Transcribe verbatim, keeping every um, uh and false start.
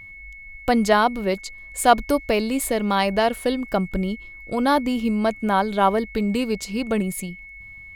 ਪੰਜਾਬ ਵਿਚ ਸਭ ਤੋਂ ਪਹਿਲੀ ਸਰਮਾਏਦਾਰ ਫ਼ਿਲਮ ਕੰਪਨੀ ਉਹਨਾਂ ਦੀ ਹਿੰਮਤ ਨਾਲ ਰਾਵਲਪਿੰਡੀ ਵਿਚ ਹੀ ਬਣੀ ਸੀ.